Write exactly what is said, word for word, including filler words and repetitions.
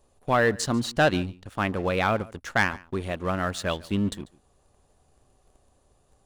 required some study to find a way out of the trap we had run ourselves into.